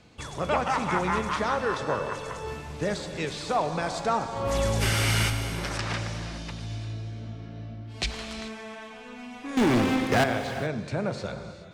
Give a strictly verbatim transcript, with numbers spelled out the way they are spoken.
But what's he doing in Chowder's world? This is so messed up. Hmm, that's Ben Tennyson.